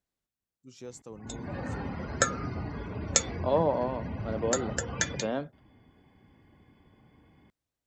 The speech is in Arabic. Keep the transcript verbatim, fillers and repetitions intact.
مش يا اسطى والنور اه اه انا بقول لك، فاهم.